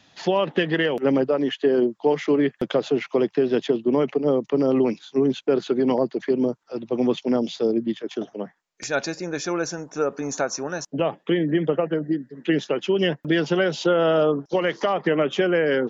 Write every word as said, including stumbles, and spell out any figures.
foarte greu. Le mai dat niște coșuri ca să-și colecteze acest gunoi până, până luni. Luni sper să vină o altă firmă, după cum vă spuneam, să ridice acest gunoi. Și în acest timp deșeurile sunt prin stațiune? Da, prin, din păcate din, prin stațiune. Bineînțeles, colectate în acele